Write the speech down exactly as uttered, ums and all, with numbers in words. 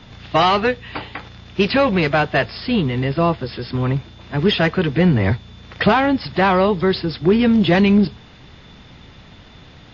Father? He told me about that scene in his office this morning. I wish I could have been there. Clarence Darrow versus William Jennings